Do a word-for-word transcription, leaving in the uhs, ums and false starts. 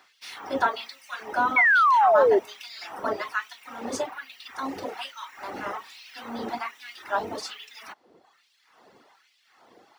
คือตอนนี้ทุกคนก็มีภาวะแบบนี้กันหลายคนนะคะแต่คุณไม่ใช่คนเดียวที่ต้องถูกให้ออกนะคะยังมีพนักงานอีกร้อยกว่าชีวิตเลยค่ะ